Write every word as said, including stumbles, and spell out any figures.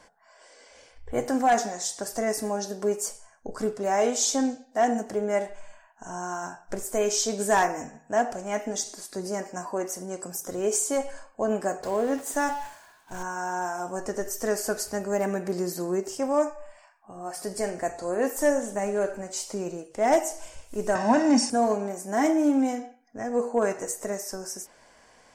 При этом важно, что стресс может быть укрепляющим, да, например, предстоящий экзамен. Да, понятно, что студент находится в неком стрессе, он готовится, вот этот стресс, собственно говоря, мобилизует его. Студент готовится, сдает на четыре и пять и, довольный с новыми знаниями, да, выходит из стрессового состояния.